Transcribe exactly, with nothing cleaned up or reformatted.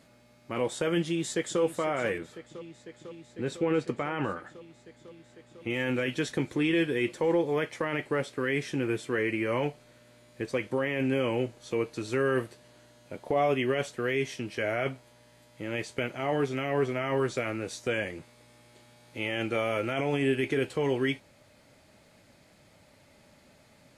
Model seven G six oh five. And this one is the Bomber. And I just completed a total electronic restoration of this radio. It's like brand new, so it deserved a quality restoration job. And I spent hours and hours and hours on this thing. And uh, not only did it get a total re